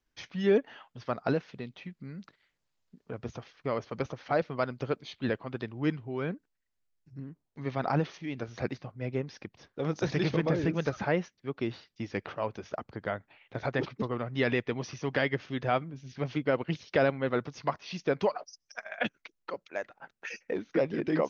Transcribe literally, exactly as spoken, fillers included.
Spiel und es waren alle für den Typen, oder Best of, ja, es war Best of Five, wir waren im dritten Spiel, der konnte den Win holen Mhm. und wir waren alle für ihn, dass es halt nicht noch mehr Games gibt. Damit es Dass der endlich gewinnt, vorbei dass der gewinnt, ist. das heißt wirklich, diese Crowd ist abgegangen. Das hat der Typ noch nie erlebt, der muss sich so geil gefühlt haben. Es ist wirklich ein richtig geiler Moment, weil plötzlich macht, schießt der ein Tor aus. Komplett. Der eskaliert denkst,